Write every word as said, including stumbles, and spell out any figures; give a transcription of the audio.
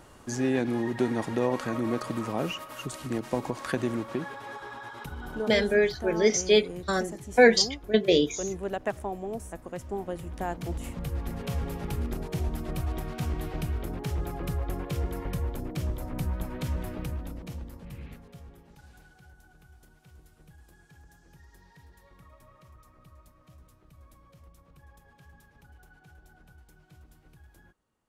à nos donneurs d'ordre et à nos maîtres d'ouvrage, chose qui n'est pas encore très développée. Members were listed on first release. Au niveau de la performance, ça correspond au résultat attendu.